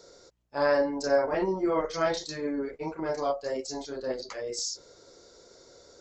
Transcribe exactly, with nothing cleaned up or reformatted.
And uh, when you're trying to do incremental updates into a database,